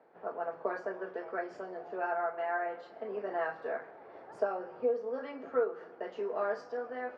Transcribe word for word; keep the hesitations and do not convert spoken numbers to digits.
but when, of course, I lived at Graceland and throughout our marriage, and even after. So here's living proof that you are still there